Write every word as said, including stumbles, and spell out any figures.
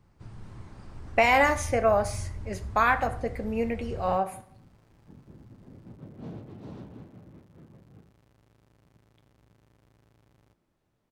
Parassyros is part of the community of